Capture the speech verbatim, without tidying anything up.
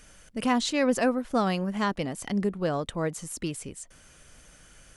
The cashier was overflowing with happiness and goodwill towards his species.